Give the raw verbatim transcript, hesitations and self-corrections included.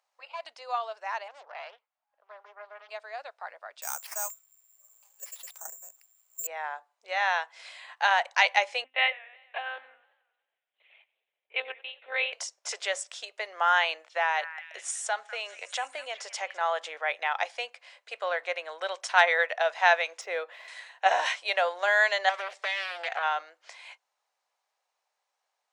We had to do all of that anyway when we were learning every other part of our job. So this is just part of it. Yeah, yeah. Uh, I, I think that um, it would be great to just keep in mind that something, jumping into technology right now, I think people are getting a little tired of having to, uh, you know, learn another thing. Um,